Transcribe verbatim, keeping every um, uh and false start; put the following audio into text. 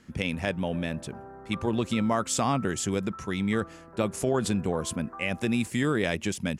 campaign had momentum. People were looking at Mark Saunders, who had the Premier Doug Ford's endorsement. Anthony Furey, I just mentioned.